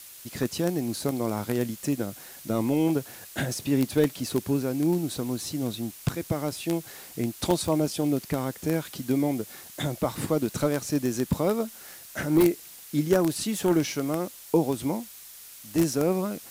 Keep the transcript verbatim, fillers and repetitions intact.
chrétienne et nous sommes dans la réalité d'un, d'un monde spirituel qui s'oppose à nous. Nous sommes aussi dans une préparation et une transformation de notre caractère qui demande parfois de traverser des épreuves. Mais il y a aussi sur le chemin, heureusement, des œuvres